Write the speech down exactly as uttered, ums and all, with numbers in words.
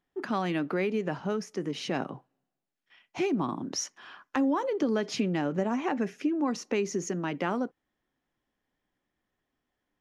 I'm Colleen O'Grady, the host of the show. Hey, moms, I wanted to let you know that I have a few more spaces in my dial-up